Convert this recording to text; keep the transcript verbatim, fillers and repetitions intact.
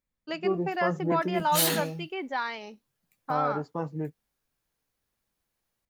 लेकिन जो फिर ऐसी बॉडी रिस्पॉन्सिबिलिटी अलाउ है, नहीं करती कि जाएं। हाँ हाँ। रिस्पॉन्सिबिलिटी